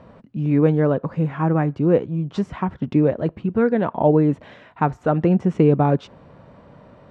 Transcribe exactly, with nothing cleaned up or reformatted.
you and you're like, okay, how do I do it? You just have to do it. Like, people are going to always have something to say about you.